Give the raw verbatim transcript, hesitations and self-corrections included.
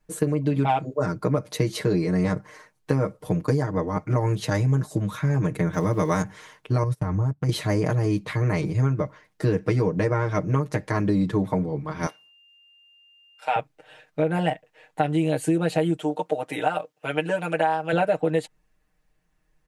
ซึ่งไม่ดู ครั YouTube บอ่ะก็แบบเฉยๆอะไรครับแต่แบบผมก็อยากแบบว่าลองใช้ให้มันคุ้มค่าเหมือนกันครับว่าแบบว่าเราสามารถไปใช้อะไรทางไหนให้มันแบบเกิดประโยชน์ได้บ้างครับนอกจากการดู YouTube ของผมอะครับครับก็นั่นแหละตามจริงอะซื้อมาใช้ YouTube ก็ปกติแล้วมันเป็นเรื่องธรรมดามันแล้วแต่คนจะ